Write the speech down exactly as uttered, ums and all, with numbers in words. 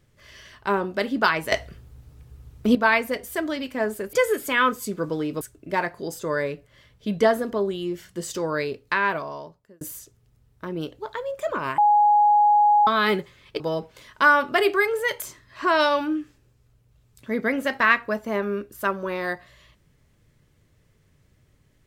Um, but he buys it. He buys it simply because it doesn't sound super believable. It's got a cool story. He doesn't believe the story at all. Because, I mean, well, I mean, come on. on. Um, but he brings it home. Or he brings it back with him somewhere.